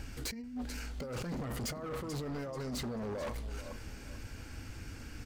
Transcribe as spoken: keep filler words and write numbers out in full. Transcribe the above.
that I think my photographers in the audience are going to love.